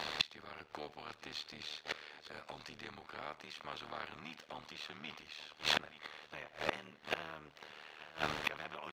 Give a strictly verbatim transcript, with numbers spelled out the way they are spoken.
Die waren corporatistisch, uh, antidemocratisch, maar ze waren niet antisemitisch. Nee. Nou ja, en uh, uh, ja, we hebben